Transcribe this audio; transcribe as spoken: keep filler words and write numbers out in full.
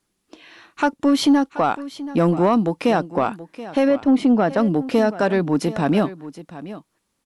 학부 신학과, 연구원 목회학과, 해외통신과정 목회학과를 모집하며